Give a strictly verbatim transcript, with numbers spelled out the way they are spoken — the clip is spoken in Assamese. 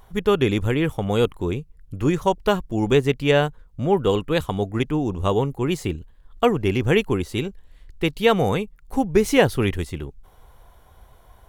পৰিকল্পিত ডেলিভাৰীৰ সময়তকৈ দুই সপ্তাহ পূৰ্বে যেতিয়া মোৰ দলটোৱে সামগ্ৰীটো উদ্ভাৱন কৰিছিল আৰু ডেলিভাৰী কৰিছিল তেতিয়া মই খুব বেছি আচৰিত হৈছিলোঁ।